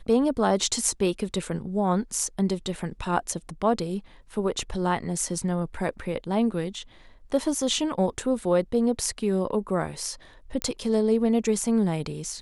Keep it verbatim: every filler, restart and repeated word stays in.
Being obliged to speak of different wants and of different parts of the body, for which politeness has no appropriate language, the physician ought to avoid being obscure or gross, particularly when addressing ladies.